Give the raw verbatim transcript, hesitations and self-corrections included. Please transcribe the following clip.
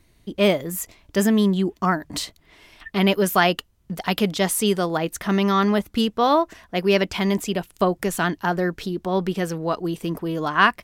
is doesn't mean you aren't. And it was like, I could just see the lights coming on with people. Like we have a tendency to focus on other people because of what we think we lack.